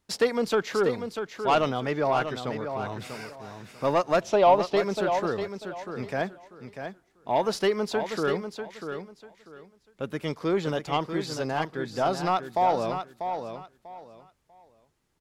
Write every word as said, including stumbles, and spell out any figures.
statements are true. Statements are true. Well, I don't know. Maybe all actors don't work alone. But let, let's say all the statements are true. Okay. Okay. All the statements are true. Statements are true. But the conclusion that Tom Cruise is an actor does not follow.